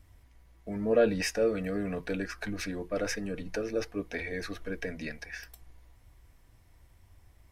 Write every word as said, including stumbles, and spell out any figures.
Un moralista dueño de un hotel exclusivo para señoritas las protege de sus pretendientes.